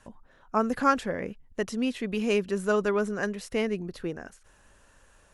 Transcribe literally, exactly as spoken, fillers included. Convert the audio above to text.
On the contrary, that Dmitri behaved as though there was an understanding between us.